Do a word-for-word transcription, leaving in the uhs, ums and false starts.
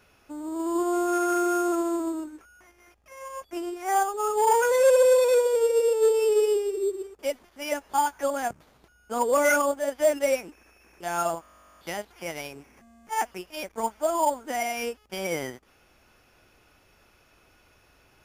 It's the apocalypse. The world is ending. No, just kidding. Happy April Fool's Day is